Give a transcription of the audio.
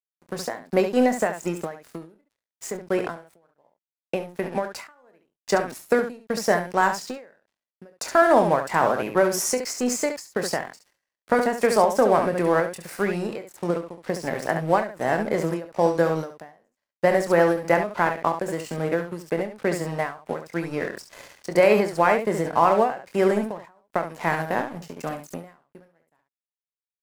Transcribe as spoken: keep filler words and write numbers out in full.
percent, making necessities like food simply unaffordable. Infant mortality jumped thirty percent last year. Maternal mortality rose sixty-six percent. Protesters also want Maduro to free its political prisoners, and one of them is Leopoldo Lopez, Venezuelan Democratic opposition leader who's been in prison now for three years. Today, his wife is in Ottawa appealing for help from Canada, and she joins me now.